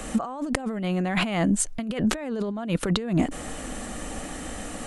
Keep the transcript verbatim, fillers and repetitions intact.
have all the governing in their hands and get very little money for doing it.